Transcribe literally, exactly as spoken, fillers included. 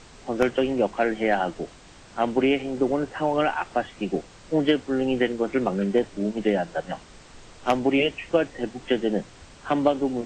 건설적인 역할을 해야 하고 안보리의 행동은 상황을 악화시키고 통제불능이 되는 것을 막는 데 도움이 돼야 한다며 안보리의 추가 대북 제재는 한반도